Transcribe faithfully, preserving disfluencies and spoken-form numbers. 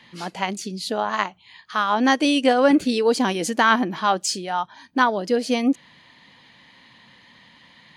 怎么谈情说爱？好，那第一个问题我想也是大家很好奇哦，那我就先